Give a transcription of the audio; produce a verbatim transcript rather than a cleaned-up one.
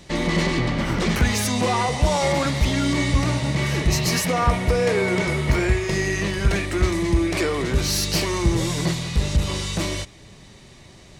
The place where I wanna view is just like baby, baby blue and girl, it's true.